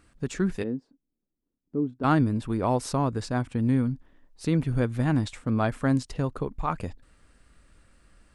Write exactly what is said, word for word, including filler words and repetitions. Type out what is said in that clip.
The truth is, those diamonds we all saw this afternoon seem to have vanished from my friend's tailcoat pocket.